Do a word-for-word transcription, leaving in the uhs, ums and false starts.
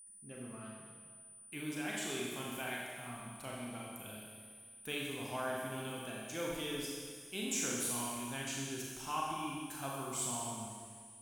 Never mind. It was actually a fun fact, um, talking about the Faith of the Heart. If you don't know what that joke is, intro song is actually this poppy cover song